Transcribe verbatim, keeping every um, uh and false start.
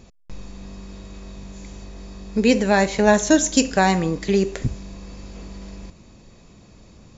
би два философский камень клип